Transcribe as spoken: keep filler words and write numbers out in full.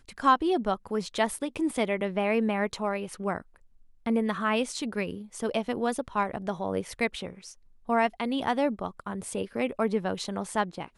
To copy a book was justly considered a very meritorious work, and in the highest degree, so if it was a part of the Holy Scriptures, or of any other book on sacred or devotional subject.